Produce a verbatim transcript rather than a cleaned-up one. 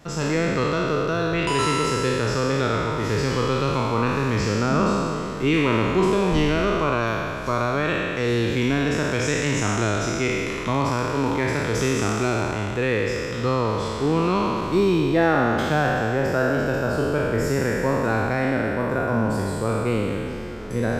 Salió en total, total mil trescientos setenta soles la recotización por todos los componentes mencionados. Y bueno, justo hemos llegado para, para ver el final de esta P C ensamblada. Así que vamos a ver cómo queda esta P C ensamblada. En tres, dos, uno. Y ya, muchachos, ya está lista esta super P C recontra gamer, recontra homosexual gamer. Mira,